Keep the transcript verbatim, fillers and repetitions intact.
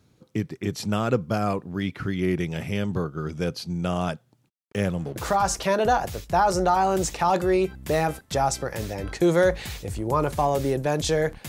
It it's not about recreating a hamburger that's not animal. Across Canada at the Thousand Islands, Calgary, Banff, Jasper, and Vancouver. If you want to follow the adventure,